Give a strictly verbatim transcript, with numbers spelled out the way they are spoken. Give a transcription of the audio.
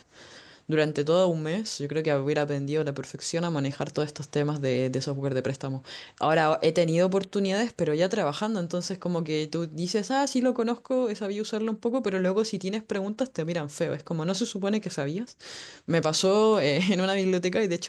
Durante todo un mes, yo creo que hubiera aprendido a la perfección a manejar todos estos temas de, de software de préstamo. Ahora he tenido oportunidades, pero ya trabajando, entonces como que tú dices, ah, sí lo conozco, he sabido usarlo un poco, pero luego si tienes preguntas te miran feo. Es como, no se supone que sabías. Me pasó eh, en una biblioteca y de hecho